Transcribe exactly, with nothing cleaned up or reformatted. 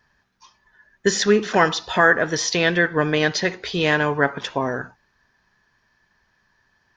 The suite forms part of the standard Romantic piano repertoire.